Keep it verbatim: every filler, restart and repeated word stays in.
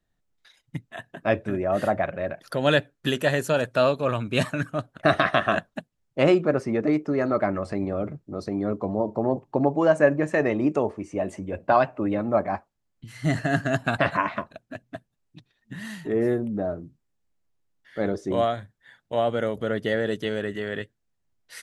A estudiar otra carrera. ¿Cómo le explicas eso al Estado colombiano? Ey, pero si yo estoy estudiando acá, no señor, no señor, ¿cómo, cómo, cómo pude hacer yo ese delito oficial si yo estaba estudiando acá? Verdad. Pero sí, Oa, oa, pero, pero chévere, chévere, chévere.